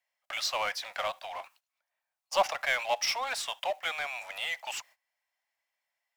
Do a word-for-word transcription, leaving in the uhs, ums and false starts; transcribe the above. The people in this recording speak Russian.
плюсовая температура. Завтракаем лапшой с утопленным в ней куском.